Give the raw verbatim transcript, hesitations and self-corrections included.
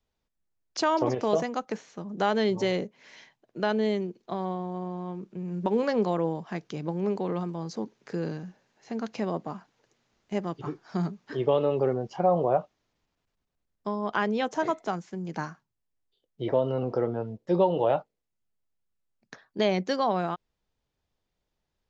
처음부터 정했어? 생각했어. 나는 어, 이제, 나는, 어, 음, 먹는 거로 할게. 먹는 걸로 한번 소, 그, 생각해봐봐. 해봐봐. 이, 이거는 그러면 차가운 거야? 어, 아니요. 차갑지 않습니다. 이거는 그러면 뜨거운 거야? 네, 뜨거워요.